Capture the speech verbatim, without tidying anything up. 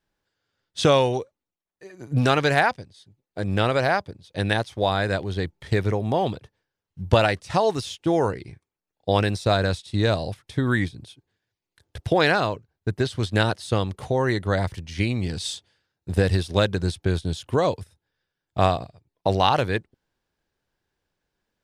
So none of it happens. None of it happens. And that's why that was a pivotal moment. But I tell the story on Inside S T L for two reasons. To point out that this was not some choreographed genius that has led to this business growth. Uh, a lot of it